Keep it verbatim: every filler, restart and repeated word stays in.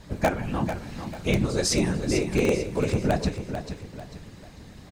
Carmen, ¿no? Eh, nos decían de que, por ejemplo,